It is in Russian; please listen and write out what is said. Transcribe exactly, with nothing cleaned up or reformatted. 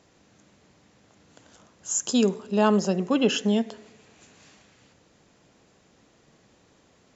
скилл лямзать будешь нет